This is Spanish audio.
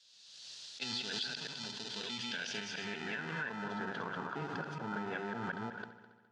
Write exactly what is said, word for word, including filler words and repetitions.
En su estancia como futbolista se desempeñaba como centrocampista o mediapunta.